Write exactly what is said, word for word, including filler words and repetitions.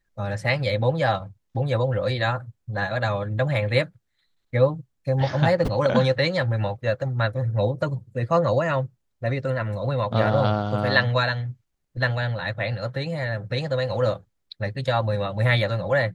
Rồi là sáng dậy bốn giờ, bốn giờ bốn rưỡi gì đó là bắt đầu đóng hàng tiếp. Kiểu cái ông thấy tôi ngủ được bao nhiêu tiếng nha, mười một giờ tôi, mà tôi ngủ tôi bị khó ngủ ấy không, tại vì tôi nằm ngủ mười một giờ đúng không, tôi phải Ờ, lăn qua lăn lăn qua lăn lại khoảng nửa tiếng hay là một tiếng tôi mới ngủ được, lại cứ cho mười một mười hai giờ tôi ngủ đây,